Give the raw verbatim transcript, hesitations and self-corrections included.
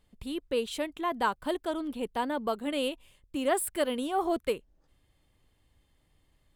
ठी पेशंटला दाखल करून घेताना बघणे तिरस्करणीय होते.